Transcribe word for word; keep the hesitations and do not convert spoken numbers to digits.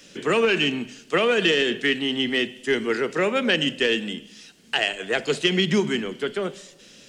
Provel, provel per nini met tömmer, provel men itelni. Eh, vi accostemi dubino, toto